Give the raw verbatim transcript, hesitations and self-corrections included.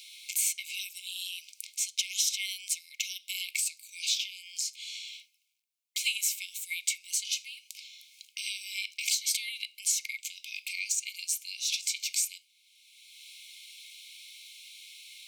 It's, if you have any suggestions or topics or questions, please feel free to message me. I actually started an Instagram for the podcast. It is the Strategic Sleep.